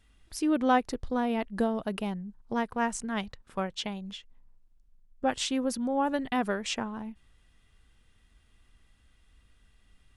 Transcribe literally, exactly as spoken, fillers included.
She would like to play at Go again, like last night, for a change. But she was more than ever shy.